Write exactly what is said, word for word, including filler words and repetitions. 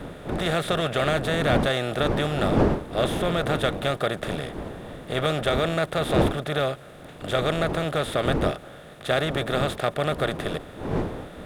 ଇତିହାସରୁ ଜଣାଯାଏ ରାଜା ଇନ୍ଦ୍ରଦ୍ୟୁମ୍ନ ଅଶ୍ୱମେଧ ଯଜ୍ଞ କରିଥିଲେ ଏବଂ ଜଗନ୍ନାଥ ସଂସ୍କୃତିର ଜଗନ୍ନାଥଙ୍କ ସମେତ ଚାରି ବିଗ୍ରହ ସ୍ଥାପନ କରିଥିଲେ।